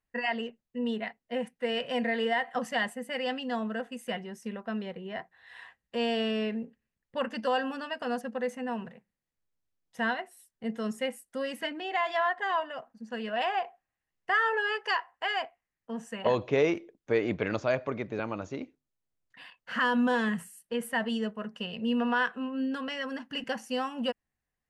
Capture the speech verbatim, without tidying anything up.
Reali- Mira, este, en realidad, o sea, ese sería mi nombre oficial, yo sí lo cambiaría, eh, porque todo el mundo me conoce por ese nombre, ¿sabes? Entonces tú dices, mira, ya va Tablo, soy yo, eh, Tablo, ven acá, eh. O sea, Ok, pe- y pero no sabes por qué te llaman así. jamás he sabido por qué. Mi mamá mm, no me da una explicación,